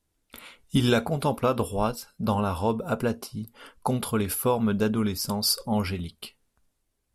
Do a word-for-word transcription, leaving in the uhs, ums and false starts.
Il la contempla droite dans la robe aplatie contre les formes d'adolescence angéliques.